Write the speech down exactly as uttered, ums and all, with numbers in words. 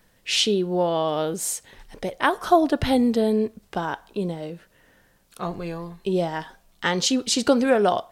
She was a bit alcohol dependent, but, you know... Aren't we all? Yeah. And she she's gone through a lot.